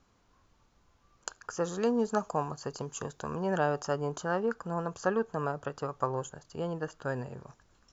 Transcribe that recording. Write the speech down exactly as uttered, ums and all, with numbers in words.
к сожалению знакома с этим чувством мне нравится один человек но он абсолютно моя противоположность я недостойна его